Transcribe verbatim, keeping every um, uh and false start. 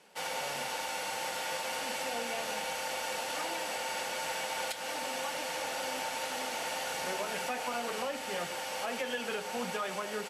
In fact, what I would like here, I'll get a little bit of food dye while you're